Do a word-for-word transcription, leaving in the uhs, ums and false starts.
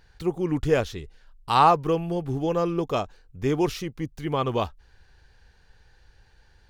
চিত্রকূল উঠে আসে, আ ব্রহ্ম ভুবনাল্লোকা দেবর্ষি পিতৃমানবাঃ